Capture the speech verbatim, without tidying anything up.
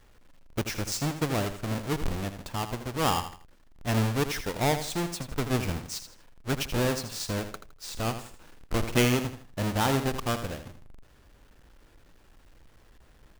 which received the light from an opening at the top of the rock, and in which were all sorts of provisions, rich bales of silk, stuff, brocade, and valuable carpeting.